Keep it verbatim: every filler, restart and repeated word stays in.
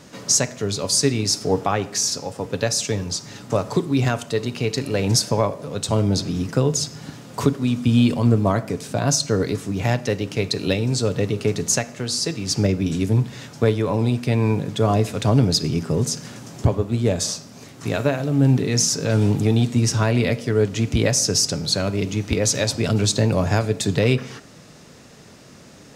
sectors of cities for bikes or for pedestrians? Well, could we have dedicated lanes for autonomous vehicles? Could we be on the market faster if we had dedicated lanes or dedicated sectors, cities maybe even, where you only can drive autonomous vehicles? Probably yes. The other element is um, you need these highly accurate G P S systems. Now, the G P S as we understand or have it today